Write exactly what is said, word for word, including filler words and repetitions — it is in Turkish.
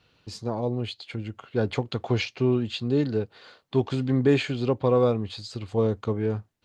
almıştı çocuk. Yani çok da koştuğu için değil de dokuz bin beş yüz lira para vermişiz sırf o ayakkabıya.